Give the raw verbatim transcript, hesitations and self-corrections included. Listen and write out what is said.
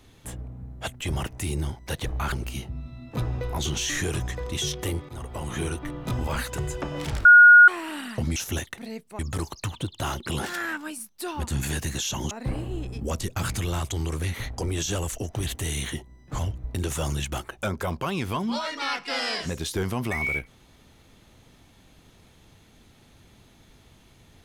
Het Martino dat je aankeek. Als een schurk die stinkt naar augurk. Wacht het. Om je vlek, je broek toe te takelen. Met een vettige sang. Wat je achterlaat onderweg, kom je zelf ook weer tegen. Gewoon in de vuilnisbak. Een campagne van Mooimakers! Met de steun van Vlaanderen.